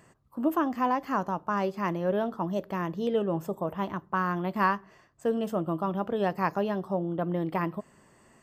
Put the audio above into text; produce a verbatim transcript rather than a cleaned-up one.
คุณผู้ฟังคะและข่าวต่อไปค่ะในเรื่องของเหตุการณ์ที่เรือหลวงสุโขทัยอับปางนะคะซึ่งในส่วนของกองทัพเรือค่ะก็ยังคงดำเนินการ